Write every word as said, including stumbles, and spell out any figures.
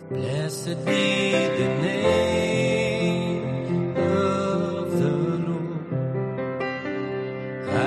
Blessed be the name of the Lord.